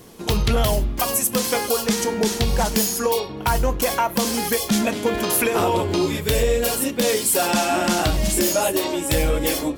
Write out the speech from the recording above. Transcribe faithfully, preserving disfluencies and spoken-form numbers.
Un plan, artiste peut faire connexion pour qu'on garde un flow. I don't care avant d'arriver, mettre contre tout fléau. Avant pour arriver dans ce pays ça, c'est pas des misères, on est pour